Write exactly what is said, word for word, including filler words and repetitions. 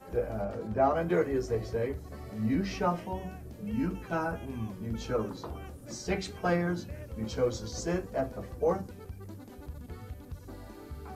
Uh, down and dirty, as they say. You shuffle, you cut, you chose six players, you chose to sit at the fourth